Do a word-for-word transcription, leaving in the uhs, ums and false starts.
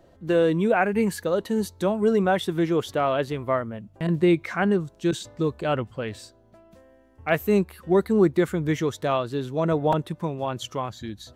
the new editing skeletons don't really match the visual style as the environment, and they kind of just look out of place. I think working with different visual styles is one of one two point one's strong suits.